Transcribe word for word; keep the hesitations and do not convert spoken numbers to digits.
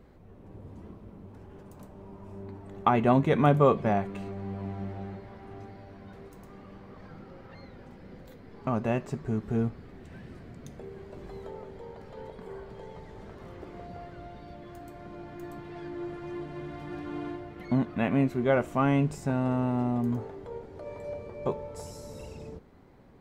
I don't get my boat back. Oh, that's a poo-poo. Mm, that means we gotta find some boats.